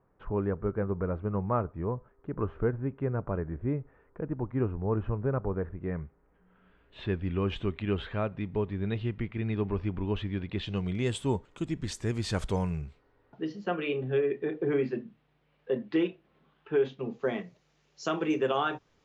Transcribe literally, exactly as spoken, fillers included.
Σχόλια που έκανε τον περασμένο Μάρτιο και προσφέρθηκε να παραιτηθεί, κάτι που ο κύριος Μόρισον δεν αποδέχτηκε. Σε δηλώσεις του, ο κύριος Χαντ είπε ότι δεν έχει επικρίνει τον Πρωθυπουργό σε ιδιωτικές συνομιλίες του και ότι πιστεύει σε αυτόν. This is somebody who, who is a, a deep personal friend, somebody that I